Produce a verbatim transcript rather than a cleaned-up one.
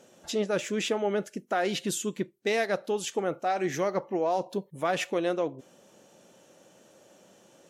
da Xuxa é um momento que Thaís Kisuke pega todos os comentários, joga pro alto, vai escolhendo algum.